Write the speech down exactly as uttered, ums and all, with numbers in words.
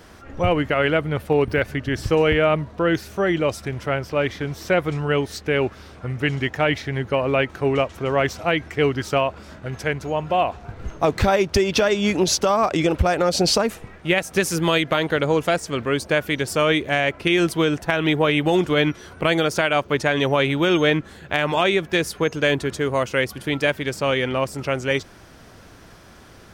Well, we go eleven and four Defi Gisoi, um, Bruce, three Lost in Translation, seven Real Steel and Vindication, who got a late call up for the race, eight Kill This Art and ten to one Bar. OK, D J, you can start. Are you going to play it nice and safe? Yes, this is my banker the whole festival, Bruce Defi Gisoi. Uh, Keels will tell me why he won't win, but I'm going to start off by telling you why he will win. Um, I have this whittled down to a two-horse race between Defi Gisoi and Lost in Translation.